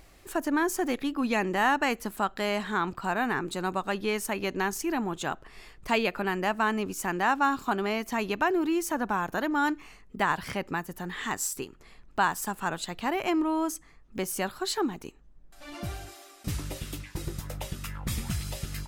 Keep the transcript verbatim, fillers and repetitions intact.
فاطمه صدیقی گوینده به اتفاق همکارانم جناب آقای سید نصیر مجاب تهیه کننده و نویسنده و خانم طیبه نوری صدا بردارمان در خدمتتان هستیم. با سفر و چکر امروز بسیار خوش آمدین.